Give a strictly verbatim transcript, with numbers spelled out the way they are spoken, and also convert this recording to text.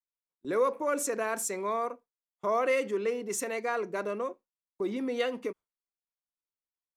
Léopold Sédar Senghor hoorejo leydi Sénégal gadano ko yimiyanke